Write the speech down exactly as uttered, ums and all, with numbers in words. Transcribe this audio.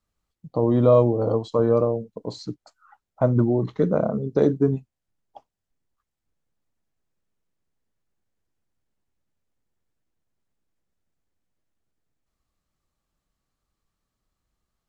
طويلة وقصيرة ومتوسط، هاند بول كده يعني. انت ايه الدنيا؟